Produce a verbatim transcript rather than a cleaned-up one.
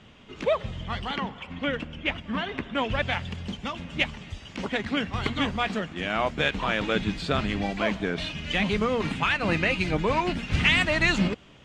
Woo! All right, right on. Clear. Yeah. You ready? No, right back. No? Yeah. Okay, clear. All right, I'm clear. My turn. Yeah, I'll bet my alleged son he won't make this. Janky Moon finally making a move, and it is...